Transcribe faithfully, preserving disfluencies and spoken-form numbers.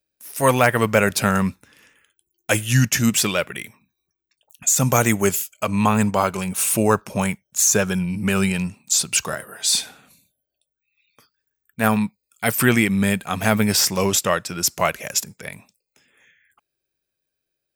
for lack of a better term, a YouTube celebrity. Somebody with a mind-boggling four point seven million subscribers. Now, I freely admit I'm having a slow start to this podcasting thing.